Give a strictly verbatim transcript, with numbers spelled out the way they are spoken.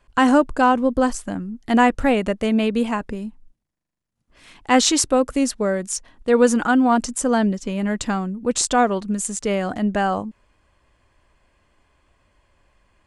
I hope God will bless them, and I pray that they may be happy." As she spoke these words, there was an unwonted solemnity in her tone which startled Missus Dale and Belle.